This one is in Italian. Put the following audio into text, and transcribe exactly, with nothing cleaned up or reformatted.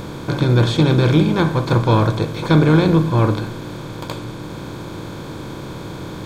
in versione berlina a quattro porte e cabriolet due corde.